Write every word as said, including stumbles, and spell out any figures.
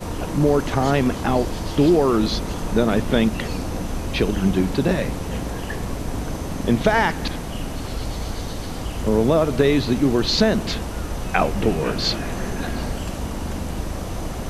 more time outdoors than I think children do today. In fact, there were a lot of days that you were sent outdoors.